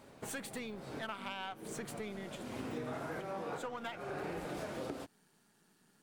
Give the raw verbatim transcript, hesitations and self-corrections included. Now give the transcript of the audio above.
sixteen and a half, sixteen inches. So when that